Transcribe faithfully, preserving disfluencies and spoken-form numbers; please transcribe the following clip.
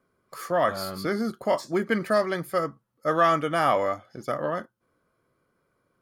Christ, um, so this is quite... We've been travelling for around an hour, is that right?